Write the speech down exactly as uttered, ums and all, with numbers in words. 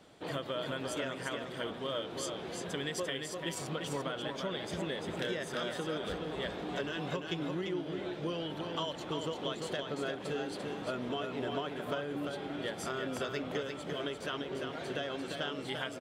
cover and understanding yeah, how yeah. the code works. So in this well, case, this is much more about electronics, isn't it? Because, yes, uh, absolutely. Yeah. And, and hooking real-world articles up like stepper motors, and um, you know, microphones. Yes. And yes. I think uh, I think you've got an example today on the stand.